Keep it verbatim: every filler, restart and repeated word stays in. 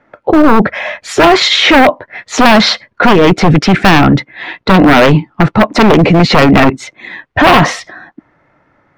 org slash shop slash creativity found. Don't worry, I've popped a link in the show notes. Plus,